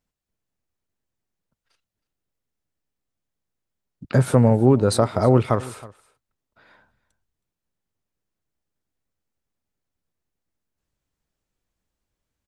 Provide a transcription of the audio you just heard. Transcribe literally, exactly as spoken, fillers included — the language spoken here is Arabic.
اف موجودة صح، اول حرف.